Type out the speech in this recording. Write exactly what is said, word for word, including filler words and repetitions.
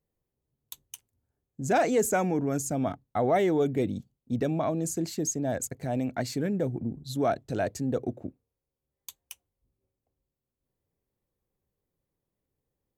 Za a iya samun ruwan sama a wayewar gari idan ma'aunin Celsius yana tsakanin ashirin da hudu zuwa talatin da uku.